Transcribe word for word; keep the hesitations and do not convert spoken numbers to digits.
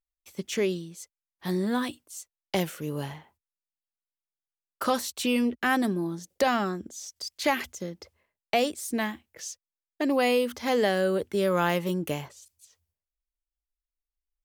the trees and lights everywhere. Costumed animals danced, chattered, ate snacks, and waved hello at the arriving guests.